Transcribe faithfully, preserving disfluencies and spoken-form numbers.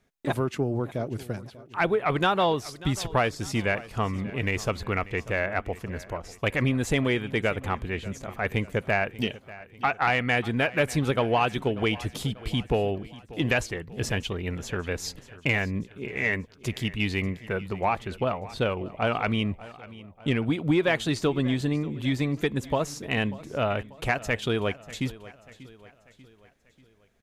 yeah. a virtual workout with friends. I would I would not always be surprised to see that come in a subsequent update to Apple Fitness Plus. Like, I mean, the same way that they got the competition stuff. I think that that, yeah. I, I imagine that that seems like a logical way to keep people invested, essentially, in the service and and to keep using the, the watch as well. So, I, I mean, you know, we, we have actually still been using using Fitness Plus, and uh, Kat's actually, like, she's